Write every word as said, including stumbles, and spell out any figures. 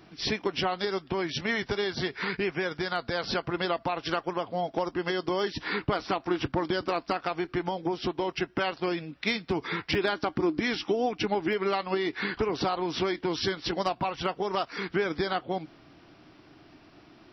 cinco de janeiro de dois mil e treze, e Verdena desce a primeira parte da curva com o corpo e meio dois, com essa frente por dentro, ataca Vipimon, Gusto Dolce perto em quinto, direta pro disco, último Vibre lá no I, cruzaram os oitocentos, segunda parte da curva, Verdena com